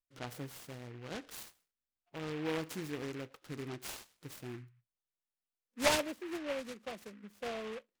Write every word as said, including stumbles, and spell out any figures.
process uh, works, or what does it look pretty much the same? Yeah, this is a really good question. So